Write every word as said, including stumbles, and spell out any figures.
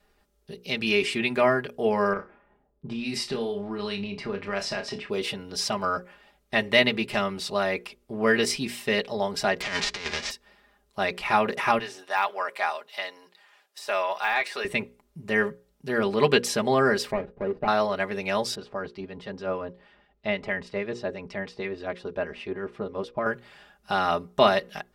N B A shooting guard, or do you still really need to address that situation in the summer? And then it becomes like, where does he fit alongside Terrence Davis? Like, how do, how does that work out? And so I actually think they're they're a little bit similar as far as play style and everything else, as far as DiVincenzo and, and Terrence Davis. I think Terrence Davis is actually a better shooter for the most part. Uh, but